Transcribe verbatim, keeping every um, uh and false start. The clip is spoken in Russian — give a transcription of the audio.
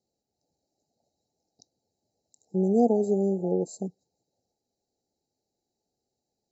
у меня розовые волосы